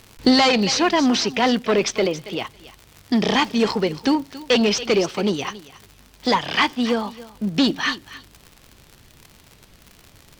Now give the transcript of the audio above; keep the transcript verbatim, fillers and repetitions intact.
La emisora musical por excelencia. Radio Juventud en estereofonía. La radio viva.